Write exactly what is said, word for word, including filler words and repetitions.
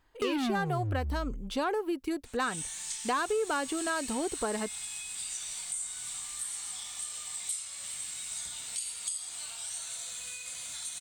એશિયાનો પ્રથમ જળવિદ્યુત પ્લાન્ટ ડાબી બાજુના ધોધ પર હતો.